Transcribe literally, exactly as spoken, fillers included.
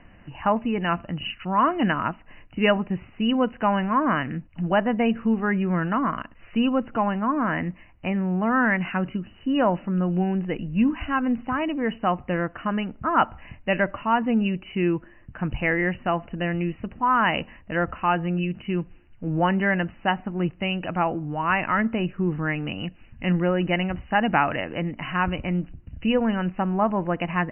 be healthy enough and strong enough to be able to see what's going on, whether they hoover you or not. See what's going on and learn how to heal from the wounds that you have inside of yourself that are coming up, that are causing you to compare yourself to their new supply, that are causing you to wonder and obsessively think about why aren't they hoovering me, and really getting upset about it and having and feeling on some levels like it has